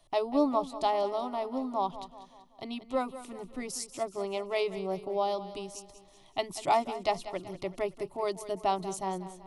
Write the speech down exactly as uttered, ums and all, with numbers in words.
I will not die alone, I will not. And he broke from the priest, struggling and raving like a wild beast, and striving desperately to break the cords that bound his hands.